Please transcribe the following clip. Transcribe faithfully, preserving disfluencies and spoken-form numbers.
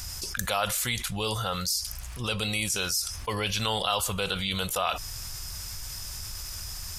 Gottfried Wilhelm Leibniz's Original Alphabet of Human Thought.